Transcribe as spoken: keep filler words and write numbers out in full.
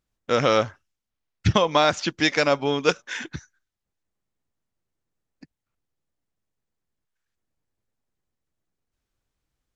Aham. Tomás te pica na bunda.